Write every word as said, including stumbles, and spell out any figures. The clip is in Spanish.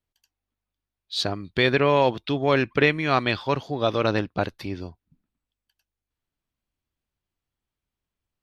San Pedro obtuvo el premio a mejor jugadora del partido.